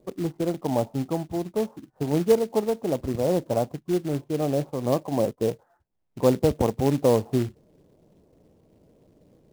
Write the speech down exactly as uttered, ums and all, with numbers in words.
lo hicieron como así con puntos. Según yo recuerdo que la primera de Karate Kid no hicieron eso, ¿no? Como de que golpe por punto, sí.